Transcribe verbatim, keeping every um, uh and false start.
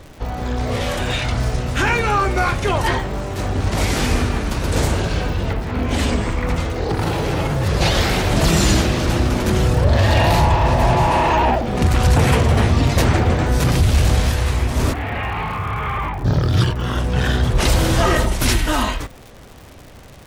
Hang on, Malcolm!